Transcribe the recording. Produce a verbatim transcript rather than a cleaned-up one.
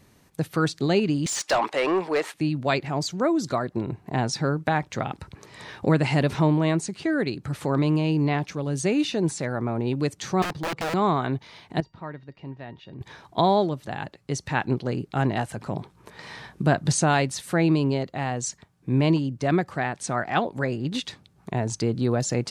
The First Lady stumping with the White House Rose Garden as her backdrop. Or the head of Homeland Security performing a naturalization ceremony with Trump looking on as part of the convention. All of that is patently unethical. But besides framing it as many Democrats are outraged, as did U S A